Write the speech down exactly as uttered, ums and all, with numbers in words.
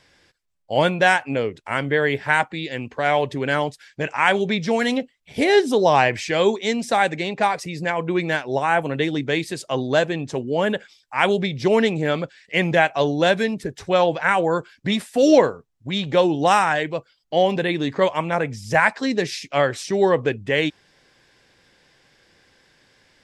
On that note, I'm very happy and proud to announce that I will be joining his live show Inside the Gamecocks. He's now doing that live on a daily basis, eleven to one. I will be joining him in that eleven to twelve hour before we go live on the Daily Crow. I'm not exactly the sh- or sure of the date